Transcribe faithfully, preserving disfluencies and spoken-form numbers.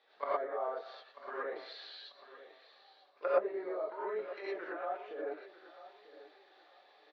by God's grace. Let me give you a brief introduction